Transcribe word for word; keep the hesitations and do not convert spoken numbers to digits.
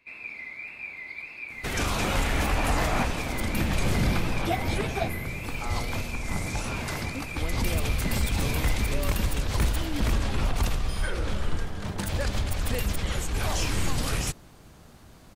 Get through this.